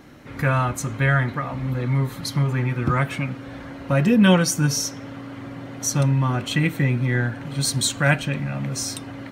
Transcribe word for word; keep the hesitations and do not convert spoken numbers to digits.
Uh, it's a bearing problem. They move smoothly in either direction. But I did notice this, some uh, chafing here, just some scratching on this